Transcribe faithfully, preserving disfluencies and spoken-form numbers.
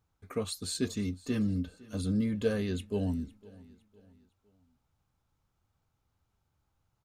across the city dimmed as a new day is born.